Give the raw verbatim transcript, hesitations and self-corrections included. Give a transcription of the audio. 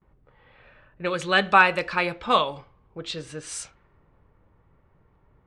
And it was led by the Kayapo, which is this